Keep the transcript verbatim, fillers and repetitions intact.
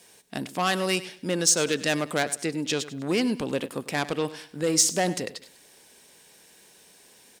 And finally, Minnesota Democrats didn't just win political capital, they spent it.